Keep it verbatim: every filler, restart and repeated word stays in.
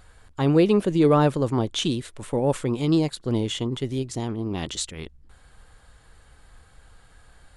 I'm waiting for the arrival of my chief before offering any explanation to the examining magistrate.